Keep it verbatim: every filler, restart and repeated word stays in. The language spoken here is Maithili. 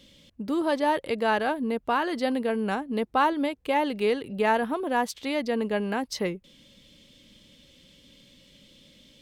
दू हजार एगारह नेपाल जनगणना नेपालमे कयल गेल ग्यारहम राष्ट्रिय जनगणना छै।